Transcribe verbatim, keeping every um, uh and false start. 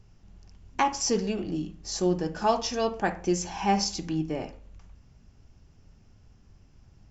absolutely, so the cultural practice has to be there